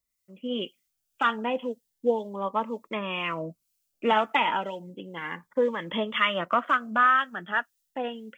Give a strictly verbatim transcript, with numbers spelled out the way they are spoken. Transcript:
ที่ฟังได้ทุกวงแล้วก็ทุกแนวแล้วแต่อารมณ์จริงนะคือเหมือนเพลงไทยอ่ะก็ฟังบ้างเหมือนถ้าเพลงเพ